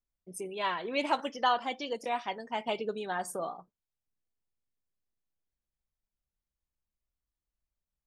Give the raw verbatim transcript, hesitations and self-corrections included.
很惊讶，因为他不知道他这个居然还能开开这个密码锁。